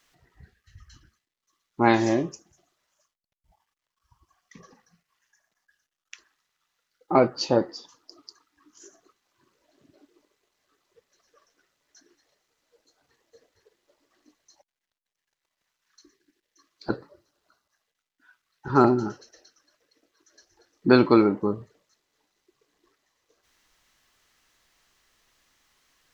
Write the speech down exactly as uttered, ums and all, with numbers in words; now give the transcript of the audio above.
है अच्छा अच्छा। हाँ हाँ, बिल्कुल बिल्कुल।